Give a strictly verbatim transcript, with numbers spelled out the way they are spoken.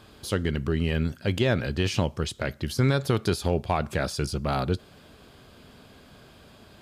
are going to bring in, again, additional perspectives. And that's what this whole podcast is about. It's